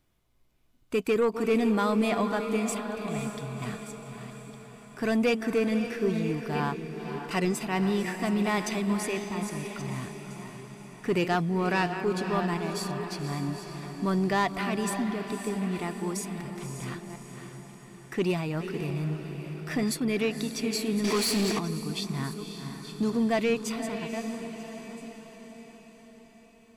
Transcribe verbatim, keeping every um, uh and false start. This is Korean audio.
때때로 그대는 마음에 억압된 상태를 느낀다. 그런데 그대는 그 이유가 다른 사람이 흑암이나 잘못에 빠져 있거나 그대가 무어라 꼬집어 말할 수 없지만 뭔가 탈이 생겼기 때문이라고 생각한다. 그리하여 그대는 큰 손해를 끼칠 수 있는 곳은 어느 곳이나 누군가를 찾아가다